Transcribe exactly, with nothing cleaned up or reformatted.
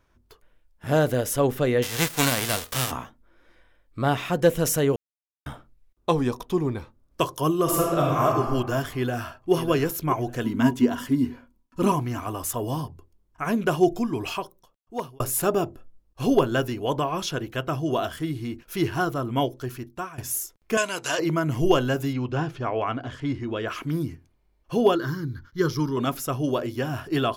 هذا سوف يجرفنا إلى القاع. ما حدث سيغ... أو يقتلنا. تقلصت أمعاؤه داخله وهو يسمع كلمات أخيه. رامي على صواب، عنده كل الحق، وهو السبب. هو الذي وضع شركته وأخيه في هذا الموقف التعس. كان دائما هو الذي يدافع عن أخيه ويحميه. هو الآن يجر نفسه وإياه إلى